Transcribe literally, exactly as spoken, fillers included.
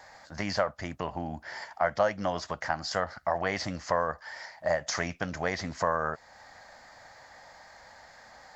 These are people who are diagnosed with cancer, are waiting for uh, treatment, waiting for